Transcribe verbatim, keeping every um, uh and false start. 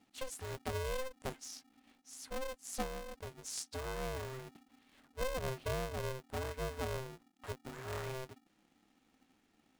just like Amanthis, sweet-souled and starry-eyed. We were here when we brought her home, a bride.